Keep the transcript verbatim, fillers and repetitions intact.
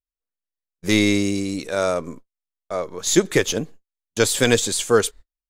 The um, uh, Soup Kitchen just finished its first